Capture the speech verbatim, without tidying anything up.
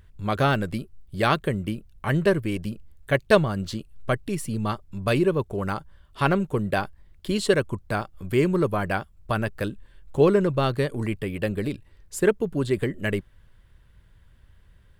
மகாநதி, யாகண்டி, அண்டர்வேதி, கட்டமாஞ்சி, பட்டிசீமா, பைரவகோனா, ஹனம்கொண்டா, கீசரகுட்டா, வேமுலவாடா, பனகல், கோலனுபாக உள்ளிட்ட இடங்களில் சிறப்பு பூஜைகள் நடை